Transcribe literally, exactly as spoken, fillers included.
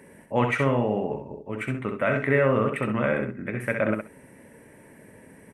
Ocho, ocho en total, creo, de ocho, nueve, tendré que sacarla.